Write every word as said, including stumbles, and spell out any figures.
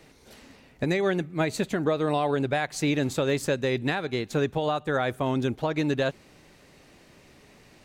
And they were in the, my sister and brother-in-law were in the back seat, and so they said they'd navigate. So they pull out their iPhones and plug in the desk.